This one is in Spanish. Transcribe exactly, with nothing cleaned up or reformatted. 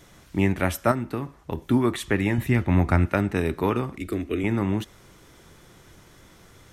Mientras tanto, obtuvo experiencia como cantante de coro y componiendo música.